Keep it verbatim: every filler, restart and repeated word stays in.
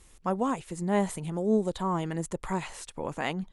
My wife is nursing him all the time and is depressed, poor thing.